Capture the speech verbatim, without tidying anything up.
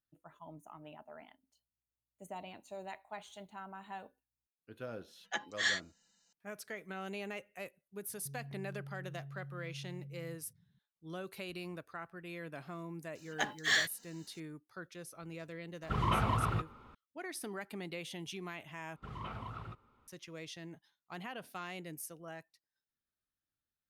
for homes on the other end. Does that answer that question, Tom, I hope? It does. Well done. That's great, Melanie. And I, I would suspect another part of that preparation is locating the property or the home that you're you're destined to purchase on the other end of that process. What are some recommendations you might have situation on how to find and select